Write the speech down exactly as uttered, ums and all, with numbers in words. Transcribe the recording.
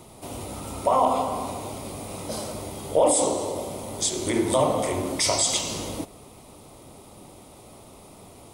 Power also will not bring trust.